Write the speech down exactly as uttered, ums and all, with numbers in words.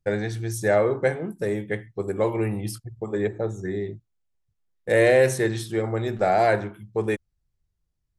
Inteligência artificial, eu perguntei o que é que poderia, logo no início, o que poderia fazer. É, se ia destruir a humanidade, o que poderia.